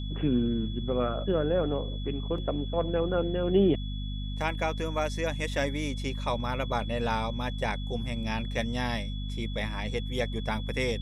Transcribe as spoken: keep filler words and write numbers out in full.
คือแบบว่าเชื่อแล้วเนาะเป็นคนซ้ำซ้อนแนวนั้นแนวนี้ท่านกล่าวถึงว่าเชื้อ เอช ไอ วี ที่เข้ามาระบาดในลาวมาจากกลุ่มแรงงานเคลื่อนย้ายที่ไปหาเฮ็ดเวียกอยู่ต่างประเทศ